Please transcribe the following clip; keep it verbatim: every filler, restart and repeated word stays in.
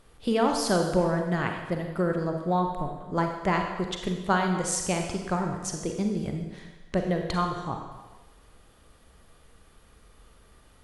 He also bore a knife and a girdle of wampum, like that which confined the scanty garments of the Indian, but no tomahawk.